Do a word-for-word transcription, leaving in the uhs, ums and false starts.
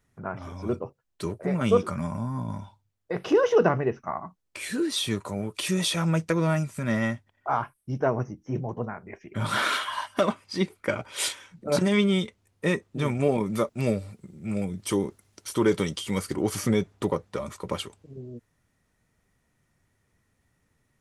話をすると。どこがいいかな。え、九州ダメですか？九州か。九州あんま行ったことないんですね。あ、実は私、地元なんですよ。マジか。ちなみに、え、じゃあもう、ざもう、もう、ちょ、ストレートに聞きますけど、おすすめとかってあるんですか、場所。